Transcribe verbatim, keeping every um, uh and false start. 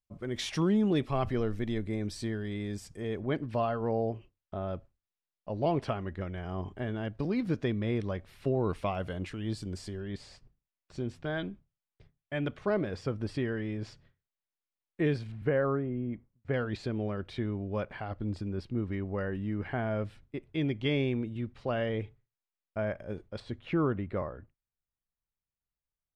an extremely popular video game series. It went viral uh, a long time ago now, and I believe that they made like four or five entries in the series since then. And the premise of the series is very, very similar to what happens in this movie, where you have, in the game, you play a, a security guard.